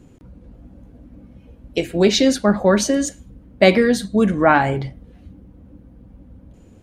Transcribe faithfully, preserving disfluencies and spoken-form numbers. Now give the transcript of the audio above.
If wishes were horses, beggars would ride.